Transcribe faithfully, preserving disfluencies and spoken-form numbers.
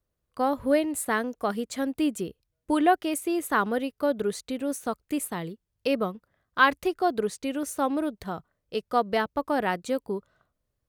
କହ୍ୱେନ୍‌ସାଂ କହିଛନ୍ତି ଯେ ପୁଲକେଶୀ ସାମରିକ ଦୃଷ୍ଟିରୁ ଶକ୍ତିଶାଳୀ ଏବଂ ଆର୍ଥିକ ଦୃଷ୍ଟିରୁ ସମୃଦ୍ଧ ଏକ ବ୍ୟାପକ ରାଜ୍ୟକୁ